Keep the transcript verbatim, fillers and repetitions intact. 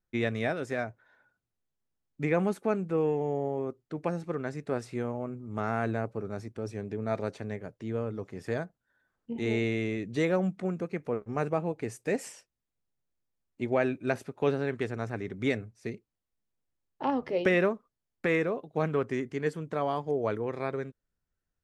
cotidianidad, o sea, digamos cuando tú pasas por una situación mala, por una situación de una racha negativa o lo que sea, Ujú. eh, llega un punto que por más bajo que estés, igual las cosas empiezan a salir bien, ¿sí? Ah, ok. Pero, pero cuando ti- tienes un trabajo o algo raro